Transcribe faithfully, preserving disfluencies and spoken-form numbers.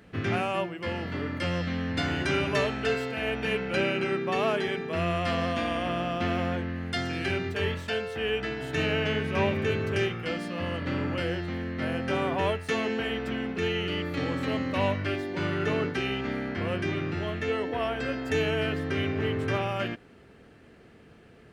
how we've overcome. We will understand it better by and by. Temptation's hidden snares often take us unawares, and our hearts are made to bleed for some thoughtless word or deed. But we wonder why the test when we try